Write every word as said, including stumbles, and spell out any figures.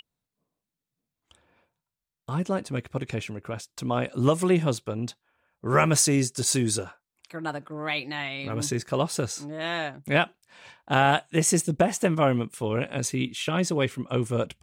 I'd like to make a publication request to my lovely husband, Ramesses de Souza. Another great name. Ramesses Colossus. Yeah. Yeah. Uh, this is the best environment for it, as he shies away from overt